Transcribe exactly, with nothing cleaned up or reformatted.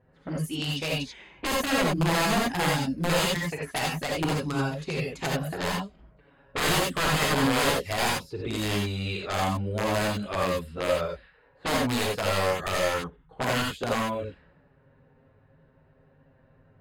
from the sea change. Is there one um, major success that you would love to tell us about? I think right it has to be um, one of the, certainly it's our, our cornerstone